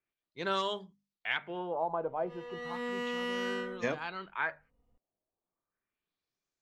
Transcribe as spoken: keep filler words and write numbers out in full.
you know, Apple, all my devices can talk to each other. Yep. Like, I don't, I,